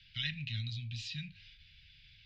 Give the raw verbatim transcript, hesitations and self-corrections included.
schreiben gerne so ein bisschen.